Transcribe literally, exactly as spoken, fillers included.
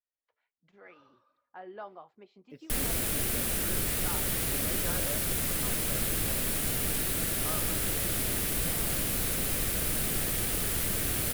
Dre, a long off mission. Did it's... you?